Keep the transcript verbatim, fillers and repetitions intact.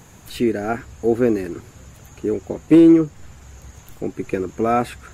tirar o veneno. Aqui é um copinho com um pequeno plástico.